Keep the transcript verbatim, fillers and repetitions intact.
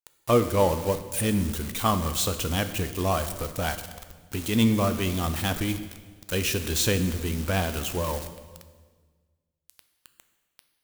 O God, what end could come of such an abject life but that, beginning by being unhappy, they should descend to being bad as well?